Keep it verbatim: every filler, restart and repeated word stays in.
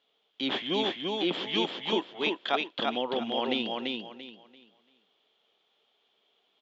If you if you if you could wake up tomorrow morning, morning